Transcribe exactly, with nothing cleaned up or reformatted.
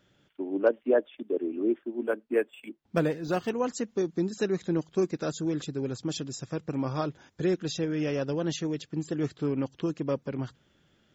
سهولت زیات شي، د ریلوي سهولت زیات شي. بله ځاخیل وال چې په پنځه څلوېښتو نقطو کې تاسو ویل چې د ولسمشر د سفر پر مهال پریکړه شوې یا یادونه شوې چې پنځه څلوېښتو نقطو کې به پرمخ